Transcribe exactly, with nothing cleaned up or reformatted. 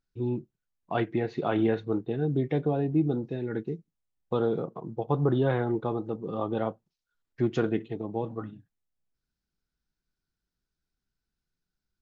I P S I A S बनते हैं ना, बीटेक वाले भी बनते हैं लड़के। पर बहुत बढ़िया है उनका, मतलब अगर आप फ्यूचर देखें तो बहुत बढ़िया